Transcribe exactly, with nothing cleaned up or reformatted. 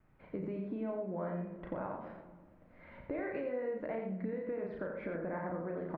Ezekiel one twelve. There is a good bit of scripture that I have a really